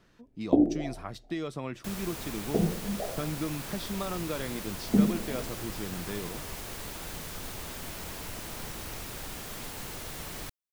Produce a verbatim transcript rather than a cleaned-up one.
이 업주인 사십 대 여성을 흉기로 찌르고 현금 팔십만 원가량이 든 지갑을 빼앗아 도주했는데요.